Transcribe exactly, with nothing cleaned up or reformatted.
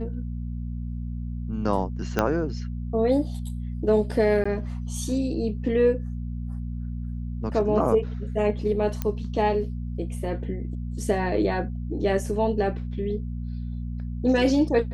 Non, t'es sérieuse? Oui. Donc, euh, si il pleut, Donc, comme on non, sait que c'est un climat tropical et que ça plu- ça, il y a, il y a souvent de la pluie. c'est- Imagine, toi,